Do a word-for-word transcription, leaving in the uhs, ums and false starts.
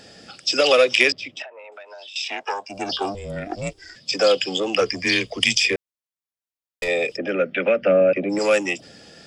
지당가라 계획 차네 바이나 시다 디딜 거니 지다 좀 다 디딜 구디치 에 디딜라 베바다 디링요마니